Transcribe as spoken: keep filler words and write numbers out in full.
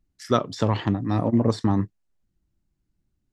بس لا بصراحة أنا أنا أول مرة أسمع عنه.